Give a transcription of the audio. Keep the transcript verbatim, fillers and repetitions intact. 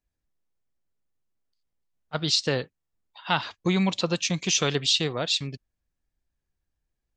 Abi işte ha bu yumurtada çünkü şöyle bir şey var. Şimdi